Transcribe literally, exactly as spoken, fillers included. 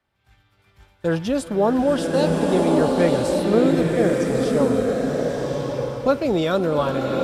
There's just one more step to giving your pig a smooth appearance as shown. Clipping the underlining